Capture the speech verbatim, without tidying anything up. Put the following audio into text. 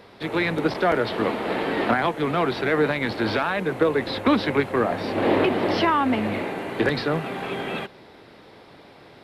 into the Stardust room. And I hope you'll notice that everything is designed and built exclusively for us. It's charming. You think so?